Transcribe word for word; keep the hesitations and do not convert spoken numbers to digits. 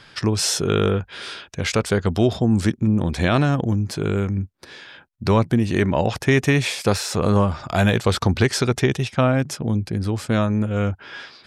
Schloss äh, der Stadtwerke Bochum, Witten und Herne und ähm, dort bin ich eben auch tätig. Das ist also eine etwas komplexere Tätigkeit und insofern äh,